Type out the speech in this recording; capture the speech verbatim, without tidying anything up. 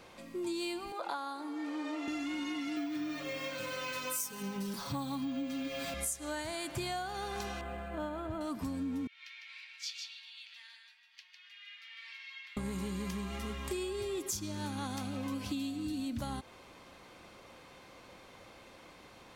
鳥紅，春風吹着阮。會知照希望。